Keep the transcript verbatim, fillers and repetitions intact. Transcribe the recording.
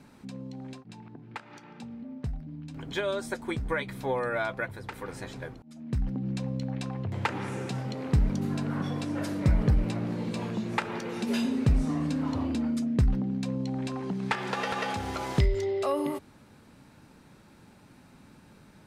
Just a quick break for uh, breakfast before the session then.